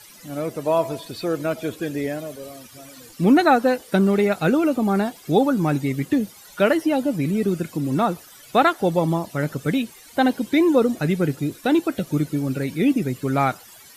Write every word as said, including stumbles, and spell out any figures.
முன்னதாக தன்னுடைய அலுவலகமான ஓவல் மாளிகையை விட்டு கடைசியாக வெளியேறுவதற்கு முன்னால் பராக் ஒபாமா வழக்கப்படி தனக்கு பின் வரும் அதிபருக்கு தனிப்பட்ட குறிப்பு ஒன்றை எழுதி வைத்துள்ளார்.